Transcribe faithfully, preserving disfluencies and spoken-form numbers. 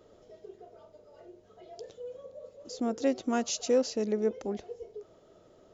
смотреть матч челси ливерпуль